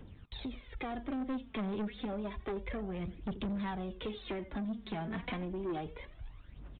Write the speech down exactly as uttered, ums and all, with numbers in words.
Llusga'r brawddegau i'w lleoliadau cywir i gymharu celloedd planhigion ac anifeiliaid.